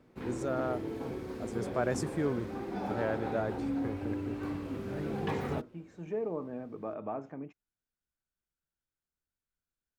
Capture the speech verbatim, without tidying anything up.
Exato. Às vezes parece filme, na realidade. O que isso gerou, né? Basicamente